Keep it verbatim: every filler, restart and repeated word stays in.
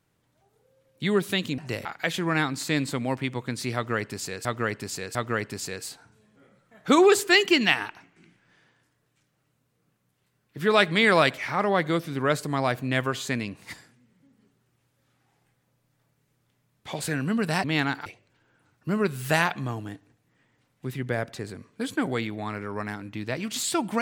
You were thinking, I should run out and sin so more people can see how great this is, how great this is, how great this is. Who was thinking that? If you're like me, you're like, how do I go through the rest of my life never sinning? Paul saying, remember that, man, I remember that moment with your baptism. There's no way you wanted to run out and do that. You're just so great.